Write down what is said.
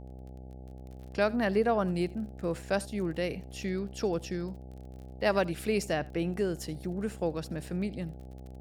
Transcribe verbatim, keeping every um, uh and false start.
Klokken er lidt over nitten på første juledag tyve toogtyve, der hvor de fleste er bænket til julefrokost med familien.